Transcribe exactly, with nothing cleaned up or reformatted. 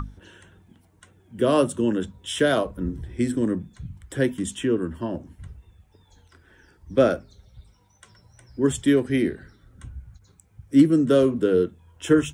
God's going to shout and he's going to take his children home. But we're still here. Even though the church